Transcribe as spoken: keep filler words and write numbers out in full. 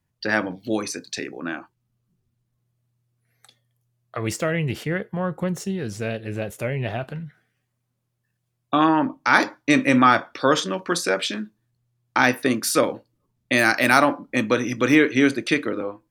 to have a voice at the table now. Are we starting to hear it more, Quincy? Is that is that starting to happen? Um, I in, in my personal perception, I think so. And I and I don't and but but here here's the kicker though.